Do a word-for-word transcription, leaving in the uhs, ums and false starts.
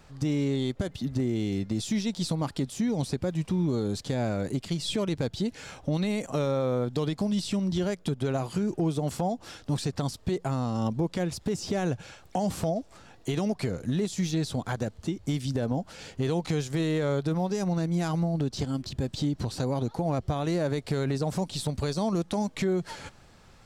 des, papiers, des, des sujets qui sont marqués dessus, on ne sait pas du tout euh, ce qu'il y a écrit sur les papiers. On est euh, dans des conditions de direct de la rue aux enfants, donc c'est un, spé- un bocal spécial enfant. Et donc les sujets sont adaptés évidemment, et donc je vais euh, demander à mon ami Armand de tirer un petit papier pour savoir de quoi on va parler avec euh, les enfants qui sont présents, le temps que